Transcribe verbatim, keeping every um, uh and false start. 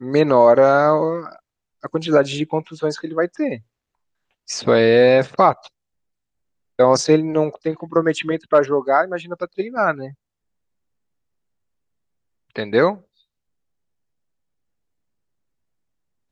menor a, a quantidade de contusões que ele vai ter. Isso é fato. Então, se ele não tem comprometimento para jogar, imagina para treinar, né? Entendeu?